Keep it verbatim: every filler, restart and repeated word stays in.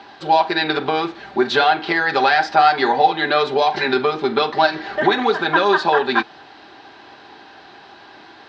Walking into the booth with John Kerry the last time you were holding your nose walking into the booth with Bill Clinton. When was the nose holding?